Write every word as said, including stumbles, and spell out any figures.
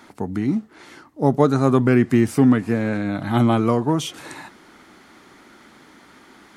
εκπομπή, οπότε θα τον περιποιηθούμε και αναλόγως.